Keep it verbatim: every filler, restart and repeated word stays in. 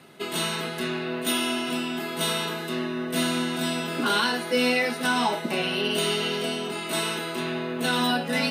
'Cause there's no pain, no drink.